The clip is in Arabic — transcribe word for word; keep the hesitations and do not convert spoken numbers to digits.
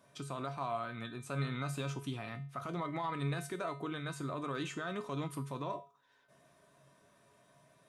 صالحة ان الانسان الناس يعيشوا فيها يعني. فخدوا مجموعة من الناس كده او كل الناس اللي قدروا يعيشوا يعني، خدوهم في الفضاء